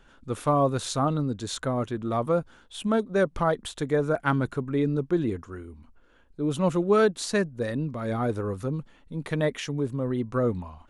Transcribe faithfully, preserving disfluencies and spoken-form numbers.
The father, son, and the discarded lover smoked their pipes together amicably in the billiard-room. There was not a word said then by either of them in connection with Marie Bromar.